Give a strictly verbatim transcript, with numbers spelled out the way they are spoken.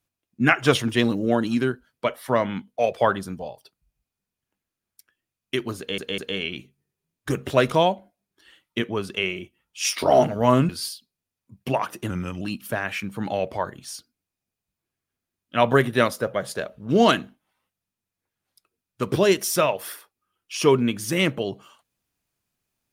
not just from Jaylen Warren either, but from all parties involved. It was a, a, a good play call. It was a strong run. It was blocked in an elite fashion from all parties. And I'll break it down step by step. One, the play itself showed an example